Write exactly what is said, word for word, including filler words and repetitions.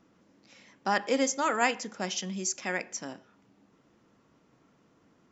But it is not right to question his character.